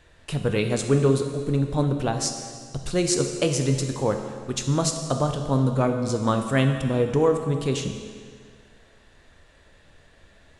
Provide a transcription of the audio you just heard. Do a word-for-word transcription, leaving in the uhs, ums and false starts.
Cabaret has windows opening upon the Place, a place of exit into the court, which must abut upon the gardens of my friend to by a door of communication.